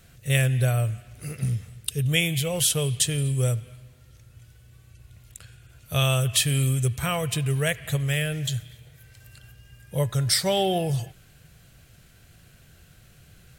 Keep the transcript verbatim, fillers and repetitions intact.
And uh, it means also to uh, uh, to the power to direct, command, or control